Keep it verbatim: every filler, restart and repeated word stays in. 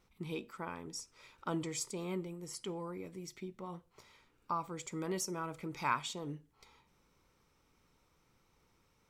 and hate crimes. Understanding the story of these people offers tremendous amount of compassion